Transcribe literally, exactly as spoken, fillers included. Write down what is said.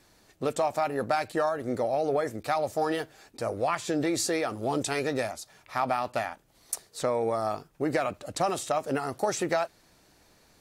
Lift off out of your backyard. You can go all the way from California to Washington, D C on one tank of gas. How about that? So uh, we've got a, a ton of stuff. And, of course, you've got